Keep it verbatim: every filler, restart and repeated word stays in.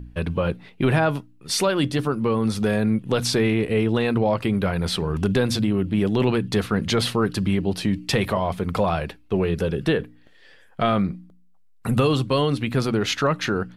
but it would have slightly different bones than, let's say, a land-walking dinosaur. The density would be a little bit different just for it to be able to take off and glide the way that it did. Um, those bones, because of their structure,